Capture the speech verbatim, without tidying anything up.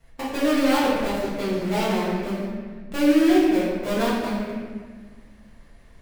After the other process is